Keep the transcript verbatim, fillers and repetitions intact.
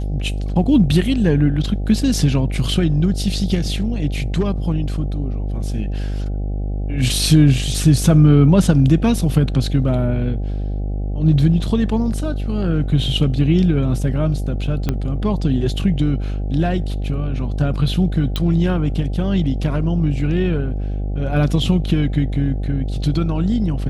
tu te rends compte, Biril, le, le truc que c'est, c'est genre tu reçois une notification et tu dois prendre une photo. Genre, enfin, c'est, je, je, ça me, moi, ça me dépasse en fait parce que bah, on est devenu trop dépendant de ça, tu vois. Que ce soit Biril, Instagram, Snapchat, peu importe. Il y a ce truc de like, tu vois. Genre, t'as l'impression que ton lien avec quelqu'un, il est carrément mesuré euh, à l'attention que, que, que, que, qu'il te donne en ligne en fait.